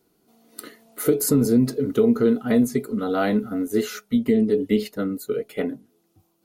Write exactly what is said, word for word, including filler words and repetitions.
Pfützen sind im Dunkeln einzig und allein an sich spiegelnden Lichtern zu erkennen.